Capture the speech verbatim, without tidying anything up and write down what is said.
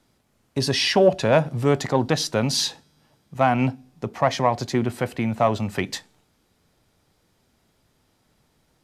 is a shorter vertical distance than the pressure altitude of fifteen thousand feet.